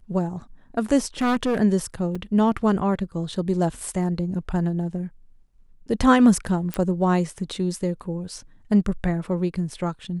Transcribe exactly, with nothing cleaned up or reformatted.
Well, of this charter and this code, not one article shall be left standing upon another. The time has come for the wise to choose their course and prepare for reconstruction.